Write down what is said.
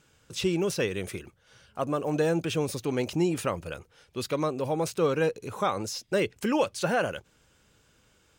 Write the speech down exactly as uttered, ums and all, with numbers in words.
Kino säger i en film att man, om det är en person som står med en kniv framför den, då, ska man, då har man större chans. Nej, förlåt, så här är det.